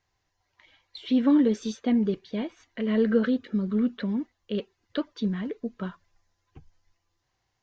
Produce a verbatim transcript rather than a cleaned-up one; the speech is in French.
Suivant le système des pièces, l'algorithme glouton est optimal ou pas.